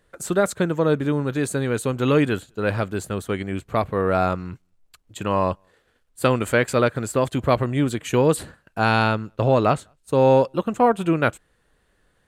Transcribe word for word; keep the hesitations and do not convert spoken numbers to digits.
So that's kind of what I'll be doing with this anyway. So I'm delighted that I have this now, so I can use proper, um, you know, sound effects, all that kind of stuff, do proper music shows, um, the whole lot. So looking forward to doing that.